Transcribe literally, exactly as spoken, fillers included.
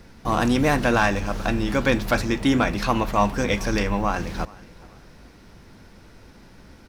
อ๋ออันนี้ไม่อันตรายเลยครับอันนี้ก็เป็น facility ใหม่ที่เข้ามาพร้อมเครื่องเอ็กซเรย์เมื่อวานเลยครับ